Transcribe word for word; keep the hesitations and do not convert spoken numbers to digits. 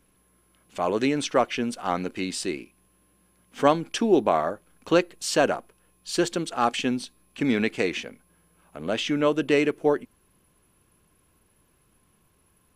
Follow the instructions on the P C. From Toolbar, click Setup, Systems Options, Communication. Unless you know the data port